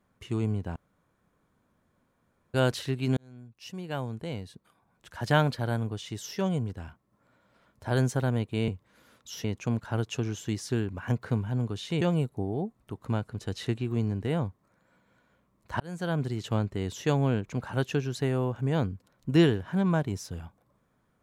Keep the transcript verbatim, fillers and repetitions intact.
비오입니다. 제가 즐기는 취미 가운데 가장 잘하는 것이 수영입니다. 다른 사람에게 수에 좀 가르쳐 줄 수 있을 만큼 하는 것이 수영이고 또 그만큼 제가 즐기고 있는데요. 다른 사람들이 저한테 수영을 좀 가르쳐 주세요 하면 늘 하는 말이 있어요.